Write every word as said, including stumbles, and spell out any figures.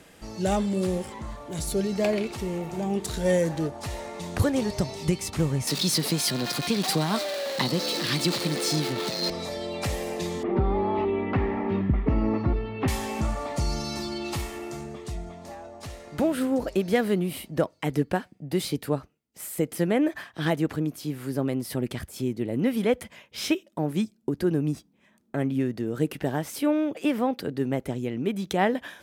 L'amour, la solidarité, l'entraide. Prenez le temps d'explorer ce qui se fait sur notre territoire avec Radio Primitive. Bonjour et bienvenue dans À deux pas de chez toi. Cette semaine, Radio Primitive vous emmène sur le quartier de la Neuvillette chez Envie Autonomie. Un lieu de récupération et vente de matériel médical